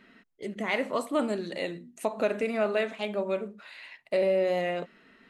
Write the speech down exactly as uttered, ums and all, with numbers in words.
انت عارف اصلا ال... ال... فكرتني والله بحاجة برضه. آه